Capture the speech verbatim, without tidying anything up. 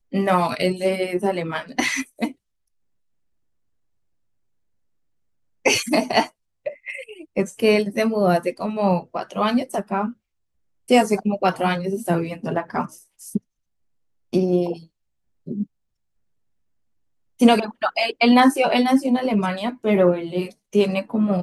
No, él es alemán. Es que él se mudó hace como cuatro años acá. Sí, hace como cuatro años está viviendo acá. Y, sino que bueno, él, él nació, él nació en Alemania, pero él eh, tiene como